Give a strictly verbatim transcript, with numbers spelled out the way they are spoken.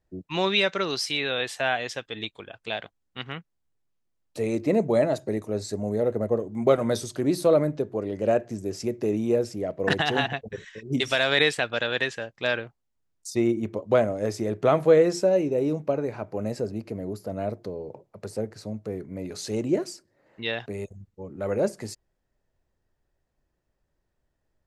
Movie ha producido esa, esa película, claro. Ujú. Sí, tiene buenas películas ese movie, ahora que me acuerdo. Bueno, me suscribí solamente por el gratis de siete días y aproveché un poco de Y pelis. para ver esa, para ver esa, claro. Sí, y po- bueno, es decir, el plan fue esa y de ahí un par de japonesas vi que me gustan harto, a pesar que son pe- medio serias, Ya. pero la verdad es que